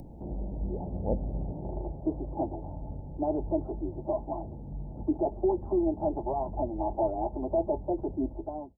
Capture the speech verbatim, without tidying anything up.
What? This is Temple. Now the centrifuge is offline. We've got four trillion tons of rock hanging off our ass, and without that centrifuge to balance...